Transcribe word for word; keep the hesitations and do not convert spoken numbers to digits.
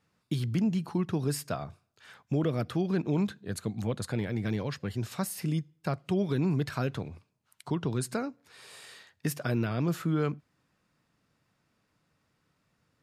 Ich bin die Kulturista, Moderatorin und, jetzt kommt ein Wort, das kann ich eigentlich gar nicht aussprechen, Facilitatorin mit Haltung. Kulturista ist ein Name für